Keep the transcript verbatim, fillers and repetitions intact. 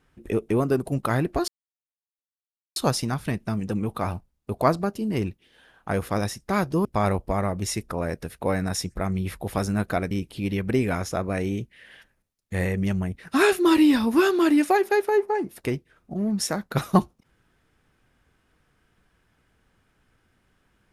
Eu, eu andando com o carro, ele passou assim na frente da- do meu carro. Eu quase bati nele. Aí eu falei assim, tá doido? Parou, parou a bicicleta, ficou olhando assim pra mim, ficou fazendo a cara de que queria brigar, sabe? Aí, é, minha mãe, Ave Maria, vai Maria, vai, vai, vai, vai. Fiquei, homem, se acalma.